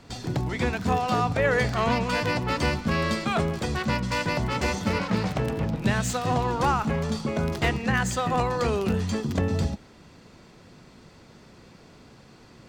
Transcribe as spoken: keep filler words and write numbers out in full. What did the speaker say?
We're gonna call our very own uh. Nassau Rock and Nassau Road.